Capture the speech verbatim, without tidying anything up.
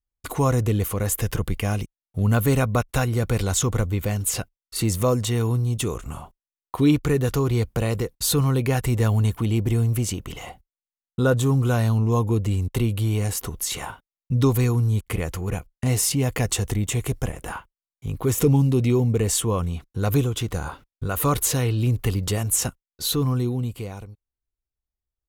Il cuore delle foreste tropicali, una vera battaglia per la sopravvivenza, si svolge ogni giorno. Qui predatori e prede sono legati da un equilibrio invisibile. La giungla è un luogo di intrighi e astuzia, dove ogni creatura è sia cacciatrice che preda. In questo mondo di ombre e suoni, la velocità, la forza e l'intelligenza sono le uniche armi.